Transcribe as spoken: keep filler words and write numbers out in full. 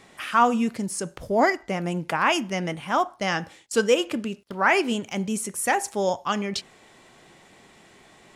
how you can support them and guide them and help them so they could be thriving and be successful on your team.